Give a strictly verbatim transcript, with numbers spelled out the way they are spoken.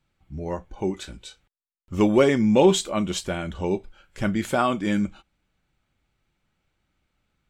more potent. The way most understand hope can be found in